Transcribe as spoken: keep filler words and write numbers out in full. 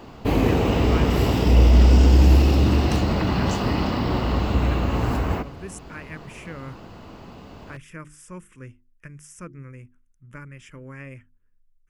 Of this I am sure. I shall softly and suddenly vanish away,